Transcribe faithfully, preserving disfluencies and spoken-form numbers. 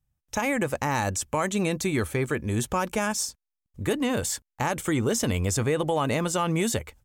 Tired of ads barging into your favorite news podcasts? Good news. Ad-free listening is available on Amazon Music,